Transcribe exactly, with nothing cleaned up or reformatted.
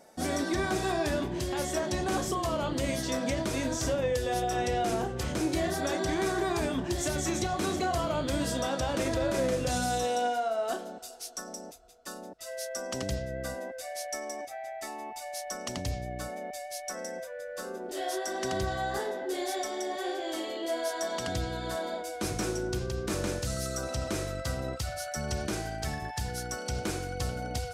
Gülüm, həsədinə soraram, neçin getdin söylə ya. Getmə gülüm, sənsiz yalnız qalaram, üzmə məni böyle ya.